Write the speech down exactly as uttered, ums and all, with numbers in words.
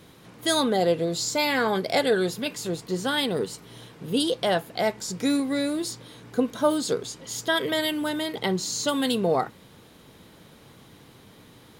film editors, sound editors, mixers, designers, V F X gurus, composers, stuntmen and women, and so many more.